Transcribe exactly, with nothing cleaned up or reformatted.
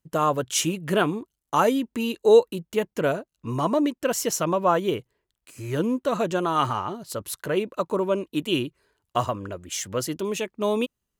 तावत् शीघ्रम् I P ओ इत्यत्र मम मित्रस्य समवाये कियन्तः जनाः सब्स्क्रैब् अकुर्वन् इति अहं न विश्वसितुं शक्नोमि।